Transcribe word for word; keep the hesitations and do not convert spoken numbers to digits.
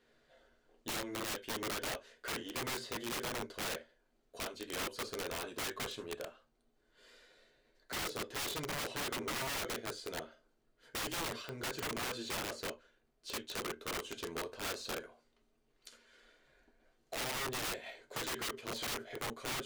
영문의 비물에다 그 이름을 새기게 되는 터에 관직이 없어서는 아니 될 것입니다. 그래서 대신 더 월급을 올라가게 했으나 의견이 한 가지로 나아지지 않아서 직책을 돌아주지 못하였어요. 고은이 굳이 그 벼슬을 회복하여